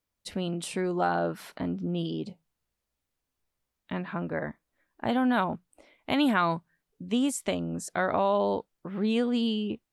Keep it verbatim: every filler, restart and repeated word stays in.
between true love and need and hunger. I don't know. Anyhow, these things are all really